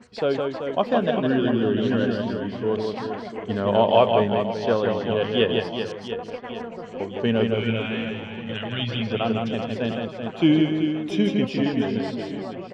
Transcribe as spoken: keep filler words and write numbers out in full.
So, so, so I found that really, really interesting because, you know, I, I've been selling, yeah, yeah, yes, yes, yes, yes, been over, you know, reasons at under ten percent to, to consumers